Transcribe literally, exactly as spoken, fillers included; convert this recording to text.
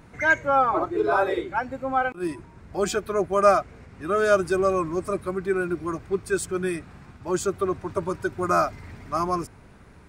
భవిష్యత్తులో కూడా ఇరవై ఆరు జిల్లాలో నూతన కమిటీలన్నీ కూడా పూర్తి చేసుకుని భవిష్యత్తులో పుట్టపర్తి కూడా నామాలు